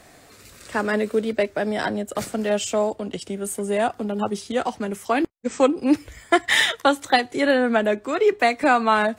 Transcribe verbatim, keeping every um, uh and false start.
kam eine Goodie-Bag bei mir an, jetzt auch von der Show, und ich liebe es so sehr. Und dann habe ich hier auch meine Freundin gefunden. Was treibt ihr denn in meiner Goodie-Bag, hör mal?